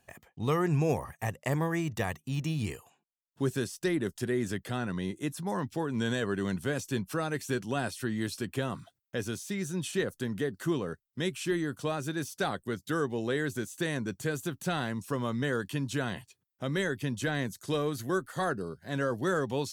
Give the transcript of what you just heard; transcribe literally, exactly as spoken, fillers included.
Learn more at emory dot e d u. With the state of today's economy, it's more important than ever to invest in products that last for years to come. As the seasons shift and get cooler, make sure your closet is stocked with durable layers that stand the test of time from American Giant. American Giant's clothes work harder and are wearable